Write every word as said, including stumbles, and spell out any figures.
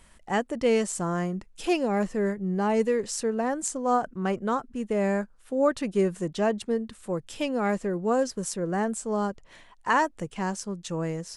At the day assigned, King Arthur neither Sir Launcelot might not be there for to give the judgment, for King Arthur was with Sir Launcelot at the Castle Joyous.